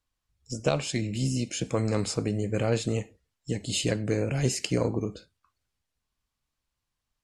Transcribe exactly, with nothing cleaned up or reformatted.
"Z dalszych wizji przypominam sobie niewyraźnie jakiś jakby rajski ogród."